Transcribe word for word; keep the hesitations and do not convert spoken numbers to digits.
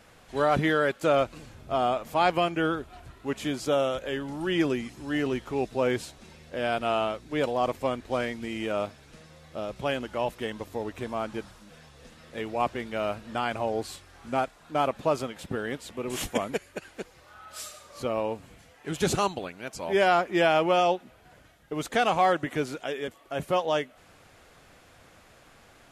We're out here at uh, uh, Five Under, which is uh, a really, really cool place. And uh, we had a lot of fun playing the uh, uh, playing the golf game before we came on. Did a whopping uh, nine holes. Not not a pleasant experience, but it was fun. So it was just humbling. That's all. Yeah, yeah. Well, it was kind of hard because I it, I felt like